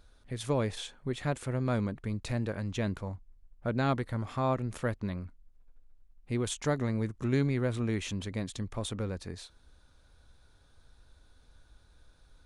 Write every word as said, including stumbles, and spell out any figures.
His voice, which had for a moment been tender and gentle, had now become hard and threatening. He was struggling with gloomy resolutions against impossibilities.